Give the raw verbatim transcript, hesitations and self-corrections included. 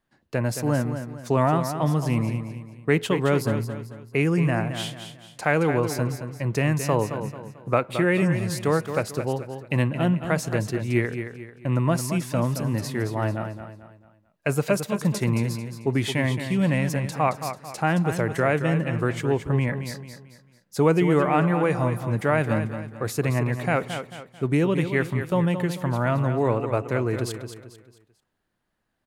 Dennis Lim, Florence Almozini, Rachel Rosen, Ailey Nash, Tyler Wilson, and Dan Sullivan about curating the historic festival in an unprecedented year and the must-see films in this year's lineup. As the festival continues, we'll be sharing Q and A's and talks timed with our drive-in and virtual premieres. So whether you are on your way home from the drive-in or sitting on your couch, you'll be able to hear from filmmakers from around the world about their latest work.